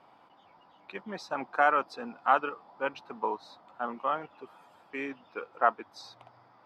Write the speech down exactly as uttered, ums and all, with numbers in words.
Give me some carrots and other vegetables. I'm going to feed the rabbits.